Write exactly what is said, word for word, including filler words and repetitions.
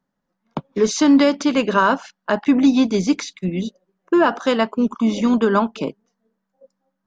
Le Sunday Telegraph a publié des excuses peu après la conclusion de l'enquête.